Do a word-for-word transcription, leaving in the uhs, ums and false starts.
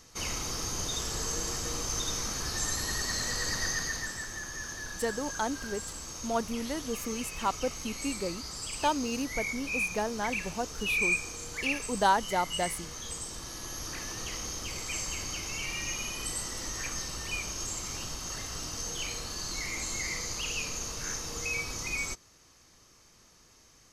ਜਦੋਂ ਅੰਤ ਵਿੱਚ ਮਾਡਿਊਲਰ ਰਸੋਈ ਸਥਾਪਤ ਕੀਤੀ ਗਈ ਤਾਂ ਮੇਰੀ ਪਤਨੀ ਇਸ ਗੱਲ ਨਾਲ ਬਹੁਤ ਖੁਸ਼ ਹੋਈ। ਇਹ ਉਦਾਰ ਜਾਪਦਾ ਸੀ।